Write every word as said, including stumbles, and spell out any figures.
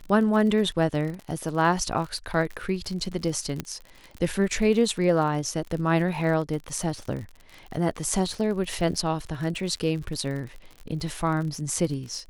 One wonders whether, as the last ox cart creaked into the distance, the fur traders realized that the miner heralded the settler, and that the settler would fence off the hunter's game preserve into farms and cities,